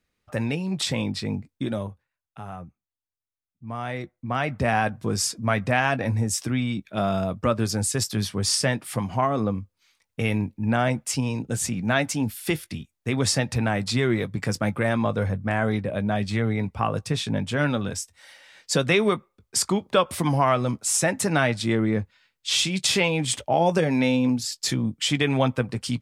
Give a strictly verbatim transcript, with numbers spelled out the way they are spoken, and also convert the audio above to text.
The name changing, you know, uh, my my dad was my dad and his three uh, brothers and sisters were sent from Harlem in nineteen let's see nineteen fifty. They were sent to Nigeria because my grandmother had married a Nigerian politician and journalist. So they were scooped up from Harlem, sent to Nigeria. She changed all their names to, she didn't want them to keep